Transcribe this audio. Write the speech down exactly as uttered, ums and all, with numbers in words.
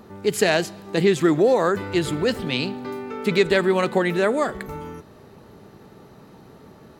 It says that his reward is with me to give to everyone according to their work.